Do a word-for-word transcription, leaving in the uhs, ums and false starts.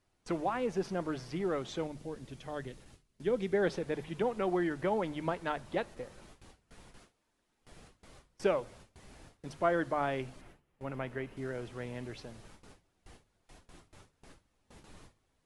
So why is this number zero so important to target? Yogi Berra said that if you don't know where you're going, you might not get there. So, inspired by one of my great heroes, Ray Anderson,